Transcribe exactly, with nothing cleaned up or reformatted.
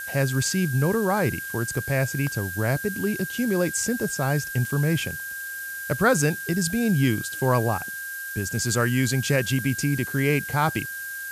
has received notoriety for its capacity to rapidly accumulate synthesized information. At present, it is being used for a lot. Businesses are using ChatGPT to create copy,